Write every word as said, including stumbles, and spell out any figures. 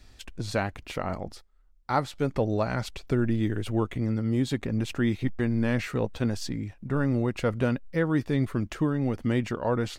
Zach Childs. I've spent the last thirty years working in the music industry here in Nashville, Tennessee, during which I've done everything from touring with major artists